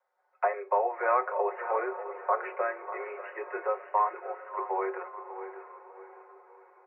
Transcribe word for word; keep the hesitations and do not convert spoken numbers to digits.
Ein Bauwerk aus Holz und Backstein imitierte das Bahnhofsgebäude.